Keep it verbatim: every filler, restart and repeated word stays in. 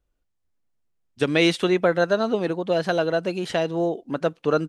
जब मैं ये स्टोरी पढ़ रहा था ना, तो मेरे को तो ऐसा लग रहा था कि शायद वो मतलब तुरंत